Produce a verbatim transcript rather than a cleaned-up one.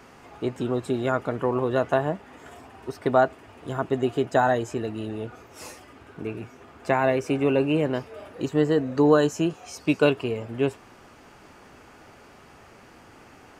ये तीनों चीज़ यहाँ कंट्रोल हो जाता है। उसके बाद यहाँ पे देखिए चार आईसी लगी हुई है। देखिए चार आईसी जो लगी है ना, इसमें से दो आईसी स्पीकर की है, जो